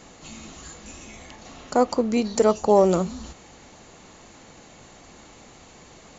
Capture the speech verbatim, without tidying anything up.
как убить дракона